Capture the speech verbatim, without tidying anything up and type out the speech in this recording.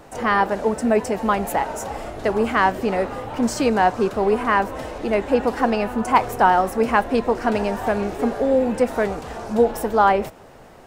Have an automotive mindset, that we have, you know, consumer people, we have, you know, people coming in from textiles, we have people coming in from, from all different walks of life.